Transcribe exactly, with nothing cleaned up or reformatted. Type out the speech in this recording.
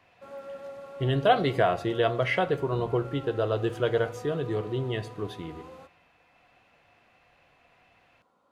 In entrambi i casi le ambasciate furono colpite dalla deflagrazione di ordigni esplosivi.